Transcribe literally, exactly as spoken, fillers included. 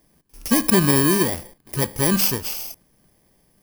Kika Maria Capensis.